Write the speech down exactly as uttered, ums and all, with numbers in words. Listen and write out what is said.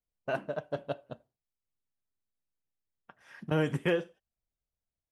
No me entiendes.